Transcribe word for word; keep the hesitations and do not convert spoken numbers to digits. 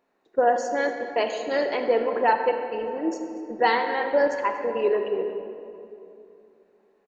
Personal, professional, and demographic reasons, the band members had to relocate.